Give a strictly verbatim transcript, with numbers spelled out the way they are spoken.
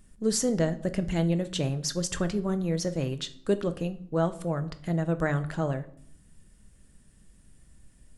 Lucinda, the companion of James, was twenty-one years of age, good-looking, well-formed, and of a brown color.